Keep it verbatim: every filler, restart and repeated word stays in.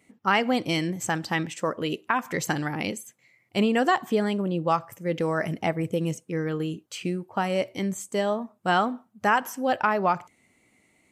I went in sometime shortly after sunrise. And you know that feeling when you walk through a door and everything is eerily too quiet and still? Well, that's what I walked